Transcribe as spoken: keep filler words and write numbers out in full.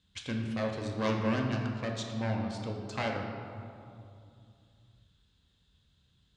Christian felt his lowering and clutched Mona still tighter.